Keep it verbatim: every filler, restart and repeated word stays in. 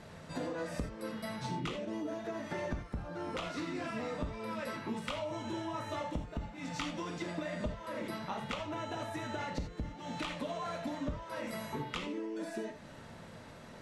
coração. Dinheiro na carteira, loja Reboy. O zorro do assalto tá vestido de playboy. As donas da cidade tudo quer colar com nós. Eu tenho um segredo.